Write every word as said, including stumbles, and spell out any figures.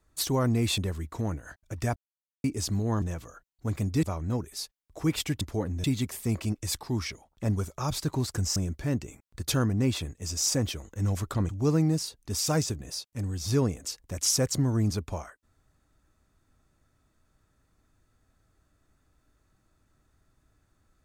to our nation every corner, adaptability is more than ever. When conditions out notice, quick strategic strategic thinking is crucial. And with obstacles constantly impending, determination is essential in overcoming willingness, decisiveness, and resilience that sets Marines apart.